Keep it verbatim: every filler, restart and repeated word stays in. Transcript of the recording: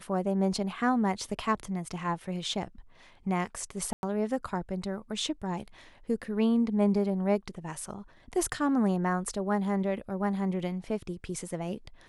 Before they mention how much the captain is to have for his ship. Next, the salary of the carpenter or shipwright who careened, mended, and rigged the vessel. This commonly amounts to one hundred or one hundred fifty pieces of eight.